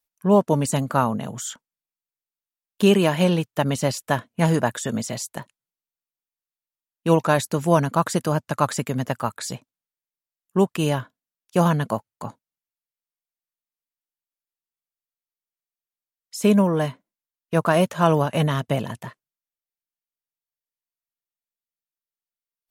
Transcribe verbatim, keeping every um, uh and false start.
Luopumisen kauneus. Kirja hellittämisestä ja hyväksymisestä. Julkaistu vuonna kaksituhattakaksikymmentäkaksi. Lukija Johanna Kokko. Sinulle, joka et halua enää pelätä.